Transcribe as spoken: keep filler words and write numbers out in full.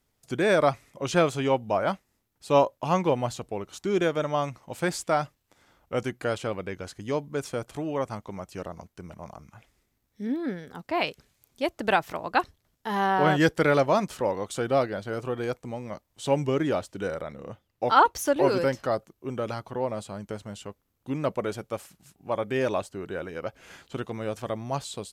studera och själv så jobbar jag. Så han går massa på olika studieevenemang och fester. Och jag tycker själv att det är ganska jobbigt för jag tror att han kommer att göra någonting med någon annan. Mm, okej. Okay. Jättebra fråga. Uh... Och en jätterelevant fråga också i dagen. Så jag tror det är jättemånga som börjar studera nu. Och, Absolut. Och vi tänker att under den här corona så har inte ens människor kunnat på det sättet vara del av studielivet. Så det kommer ju att vara massor